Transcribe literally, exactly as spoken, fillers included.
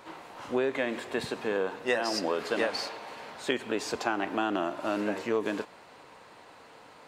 we're going to disappear yes. downwards in yes. a suitably satanic manner, and okay. you're going to